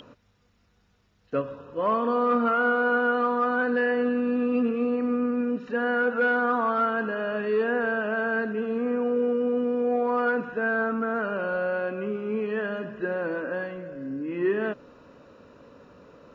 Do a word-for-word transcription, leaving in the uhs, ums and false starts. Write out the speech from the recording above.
سخرها عليهم سبع ليال وثمانية أيام